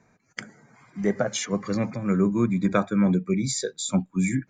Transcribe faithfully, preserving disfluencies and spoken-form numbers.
Des patchs représentant le logo du département de police sont cousus